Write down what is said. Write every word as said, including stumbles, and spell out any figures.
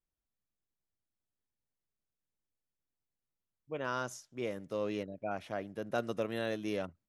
Buenas, bien, todo bien acá ya, intentando terminar el día.